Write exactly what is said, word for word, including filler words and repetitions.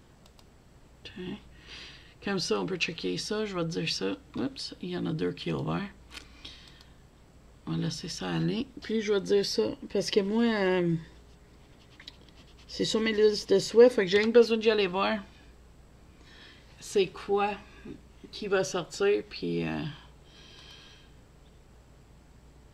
Okay. Comme ça, on peut checker ça. Je vais te dire ça. Oups, il y en a deux qui ont ouvert. On va laisser ça aller. Puis, je vais te dire ça. Parce que moi, euh, c'est sur mes listes de souhaits. Fait que j'ai rien besoin d'y aller voir. C'est quoi qui va sortir. Puis, euh,